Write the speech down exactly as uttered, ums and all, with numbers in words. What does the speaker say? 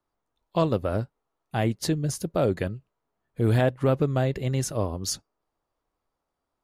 Oliver, aide to Mister Bogan, who had Rubbermaid in his arms.